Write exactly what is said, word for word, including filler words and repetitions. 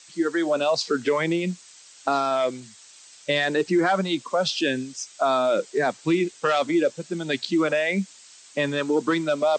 you everyone else for joining. Um, and if you have any questions, uh, yeah, please, for Alvita, put them in the Q and A, and then we'll bring them up